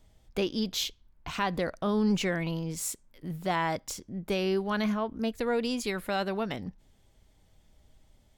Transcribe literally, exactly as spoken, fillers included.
They each had their own journeys that they want to help make the road easier for other women.